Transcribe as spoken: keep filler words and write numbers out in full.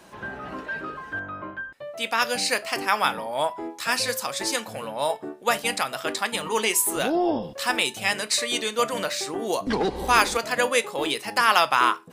第八个是泰坦腕龙，它是草食性恐龙，外形长得和长颈鹿类似。它每天能吃一吨多重的食物，话说它这胃口也太大了吧！